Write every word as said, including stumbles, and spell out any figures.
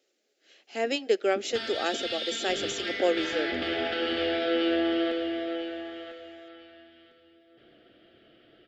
having the gumption to ask about the size of Singapore Reserve.